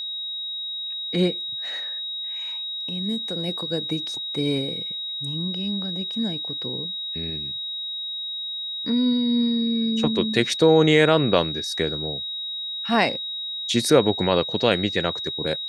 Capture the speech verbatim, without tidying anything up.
え、犬と猫ができて、人間ができないこと？うん。うーちょっとん。適当に選んだんですけれども、はい。実は僕まだ答え見てなくてこれ。